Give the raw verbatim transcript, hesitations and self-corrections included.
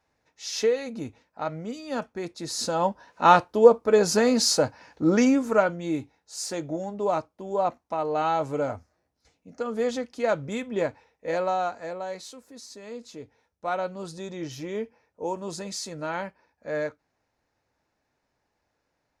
chegue a minha petição à tua presença, livra-me segundo a tua palavra. Então veja que a Bíblia ela, ela é suficiente para nos dirigir ou nos ensinar é,